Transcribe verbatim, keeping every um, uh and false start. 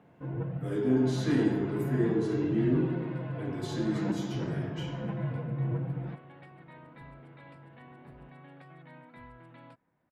They then see that the fields are new and the seasons change.